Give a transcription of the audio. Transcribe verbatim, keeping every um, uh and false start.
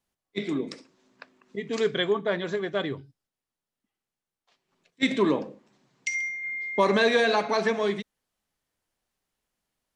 Título. Título y pregunta, señor secretario. Título. Por medio de la cual se modifica